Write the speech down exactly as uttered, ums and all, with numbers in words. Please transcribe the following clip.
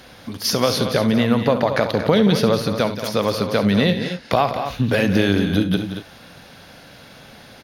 ça va se terminer non pas par quatre points, mais ça va se, ter ça va se terminer par ben, de, de, de,